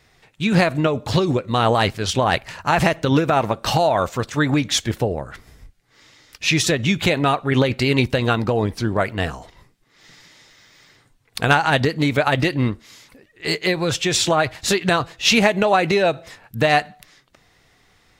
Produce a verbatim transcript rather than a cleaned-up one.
You have no clue what my life is like. I've had to live out of a car for three weeks before. She said, you cannot relate to anything I'm going through right now. And I, I didn't even, I didn't, it, it was just like, see, now she had no idea that